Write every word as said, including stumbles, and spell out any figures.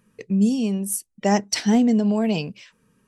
means that time in the morning.